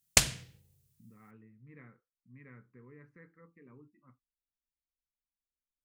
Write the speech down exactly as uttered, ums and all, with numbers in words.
Dale, mira, mira, te voy a hacer creo que la última